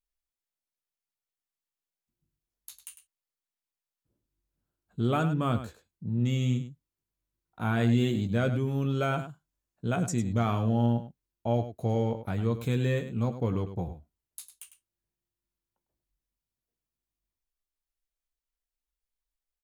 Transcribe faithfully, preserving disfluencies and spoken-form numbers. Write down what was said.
Landmark ní ààyè ìdádúró ńlá láti gba àwọn ọkọ̀ ayọ́kẹ́lẹ́ lọ́pọ̀lọpọ̀.